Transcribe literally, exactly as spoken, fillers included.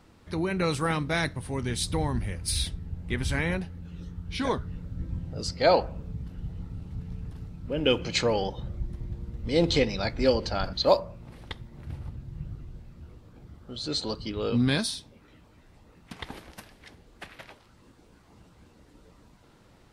The windows round back before this storm hits. Give us a hand? Sure. Let's go. Window patrol. Me and Kenny, like the old times. Oh. Who's this looky-loo? Miss?